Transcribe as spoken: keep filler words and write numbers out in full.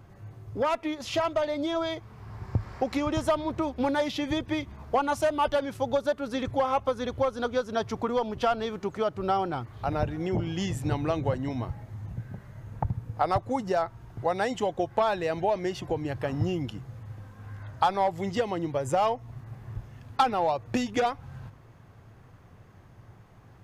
Watu shamba lenyewe ukiuliza mtu mnaishi vipi, wanasema hata mifugo zetu zilikuwa hapa, zilikuwa zinakuja zinachukuliwa mchana hivi tukiwa tunaona. Ana renew lease na mlango wa nyuma. Anakuja wananchi wako pale ambao wameishi kwa miaka nyingi. Anawavunjia manyumba zao, anawapiga.